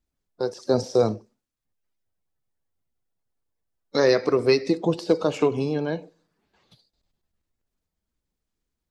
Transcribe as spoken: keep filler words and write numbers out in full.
Tá descansando. É, e aproveita e curte seu cachorrinho, né?